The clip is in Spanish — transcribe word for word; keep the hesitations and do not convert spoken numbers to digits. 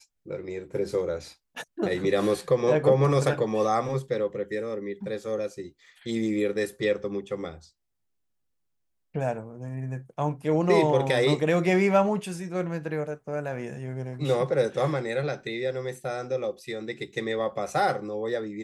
Dormir tres horas. Ahí miramos Te cómo, cómo nos acostumbras. acomodamos, pero prefiero dormir tres horas y, y vivir despierto mucho más. Claro, de- de- aunque Sí, porque uno no ahí, creo que viva mucho si duerme tres horas toda la vida, yo creo no, que... pero de todas maneras la trivia no me está dando la opción de que qué me va a pasar. No voy a vivir